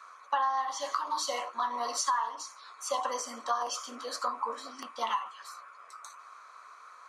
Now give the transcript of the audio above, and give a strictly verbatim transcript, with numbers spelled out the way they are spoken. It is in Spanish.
Para darse a conocer, Manuel Sáenz se presentó a distintos concursos literarios.